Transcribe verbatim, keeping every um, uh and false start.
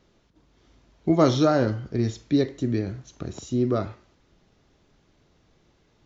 Уважаю, респект тебе, спасибо.